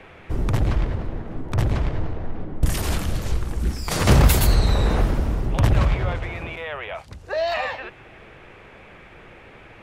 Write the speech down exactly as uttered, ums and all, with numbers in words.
Hostile U A V in the area.